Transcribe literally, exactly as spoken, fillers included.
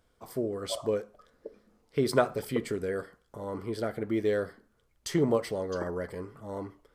for us, but he's not the future there. Um, he's not going to be there too much longer, I reckon. Um,